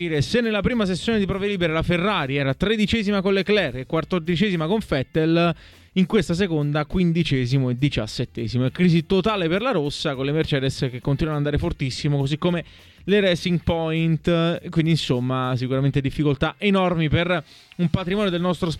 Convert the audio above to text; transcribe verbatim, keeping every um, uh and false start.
Se nella prima sessione di prove libere la Ferrari era tredicesima con Leclerc e quattordicesima con Vettel, in questa seconda quindicesimo e diciassettesimo. È crisi totale per la rossa, con le Mercedes che continuano ad andare fortissimo, così come le Racing Point. Quindi insomma sicuramente difficoltà enormi per un patrimonio del nostro sport